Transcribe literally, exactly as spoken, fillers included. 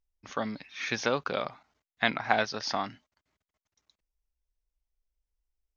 from Shizuoka and has a son.